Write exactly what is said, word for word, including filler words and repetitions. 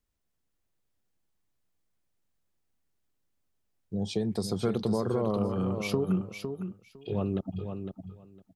ماشي، انت ماشي، سافرت انت بره سافرت بره شغل شغل ولا ولا